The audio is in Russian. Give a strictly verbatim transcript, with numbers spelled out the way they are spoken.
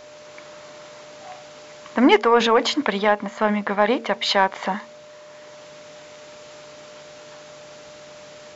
Да мне тоже очень приятно с вами говорить, общаться.